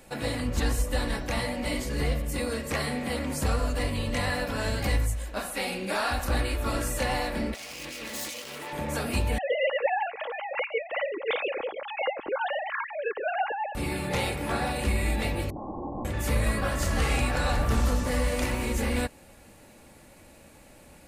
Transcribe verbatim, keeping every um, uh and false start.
I've been just an appendage, live to attend him so that he never lifts a finger twenty-four seven, so he can you make her, you make me too much labor, days in a